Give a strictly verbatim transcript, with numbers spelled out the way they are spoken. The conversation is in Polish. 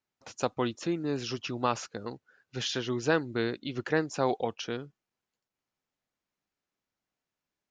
"Dowódca policyjny zrzucił maskę, wyszczerzył zęby i wykręcał oczy."